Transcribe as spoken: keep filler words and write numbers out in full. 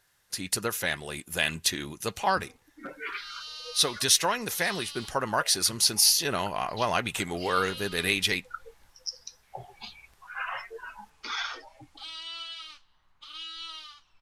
to their family than to the party. So destroying the family has been part of Marxism since, you know, uh, well, I became aware of it at age eight.